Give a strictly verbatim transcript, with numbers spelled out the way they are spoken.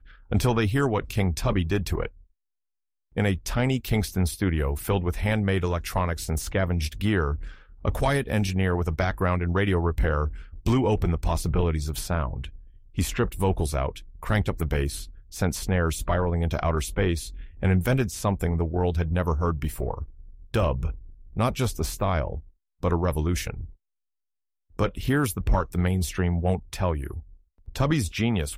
until they hear what King Tubby did to it. In a tiny Kingston studio filled with handmade electronics and scavenged gear, a quiet engineer with a background in radio repair blew open the possibilities of sound. He stripped vocals out, cranked up the bass, sent snares spiraling into outer space, and invented something the world had never heard before. Dub. Not just a style, but a revolution. But here's the part the mainstream won't tell you. Tubby's genius